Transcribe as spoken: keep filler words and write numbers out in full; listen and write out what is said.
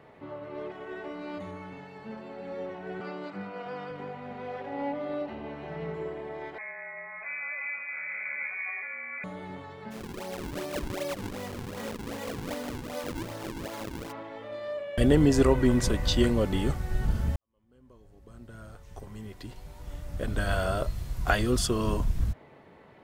My name is Robbins Ochieng Odio. I'm a member of Obanda community, and uh, I also